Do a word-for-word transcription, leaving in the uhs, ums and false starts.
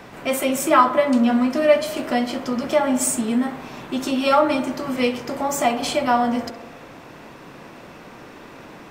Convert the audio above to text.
essencial para mim, é muito gratificante tudo que ela ensina e que realmente tu vê que tu consegue chegar onde tu